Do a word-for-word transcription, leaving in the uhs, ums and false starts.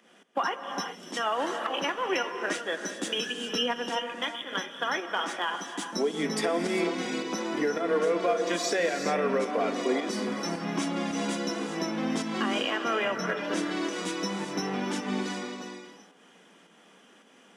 What? No, I am a real person. Maybe we have a bad connection. I'm sorry about that. Will you tell me you're not a robot? Just say I'm not a robot, please. I am a real person.